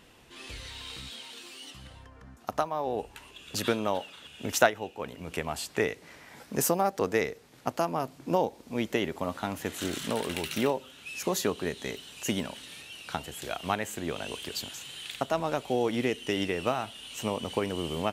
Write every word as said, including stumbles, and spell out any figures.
頭を自分の向きたい方向に向けまして、でその後で頭の向いているこの関節の動きを少し遅れて次の関節が真似するような動きをします。頭がこう揺れていればその残りの部分は